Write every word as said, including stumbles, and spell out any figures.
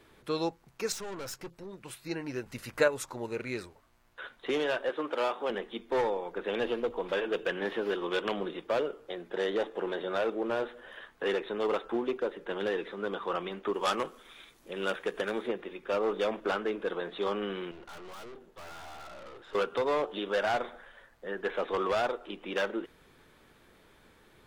Todo, ¿qué zonas, qué puntos tienen identificados como de riesgo? Sí, mira, es un trabajo en equipo que se viene haciendo con varias dependencias del gobierno municipal, entre ellas, por mencionar algunas, la Dirección de Obras Públicas y también la Dirección de Mejoramiento Urbano, en las que tenemos identificados ya un plan de intervención anual para, sobre todo, liberar, eh, desasolvar y tirar